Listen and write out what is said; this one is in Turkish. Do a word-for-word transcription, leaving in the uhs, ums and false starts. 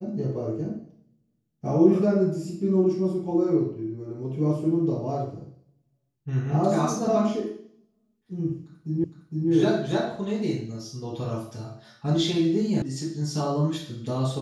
yaparken. Ya o yüzden de disiplin oluşması kolay oluyordu. Böyle motivasyonum da vardı. Hı hı. Ya Aslında aslında tam bak, şey. Hı, dinliyorum. güzel dinliyorum. güzel konuya değindin aslında o tarafta. Hani şey dedin ya, disiplin sağlamıştım. Daha